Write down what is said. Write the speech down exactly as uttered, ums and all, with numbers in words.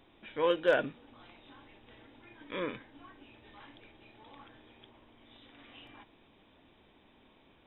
It's really good. Mmm.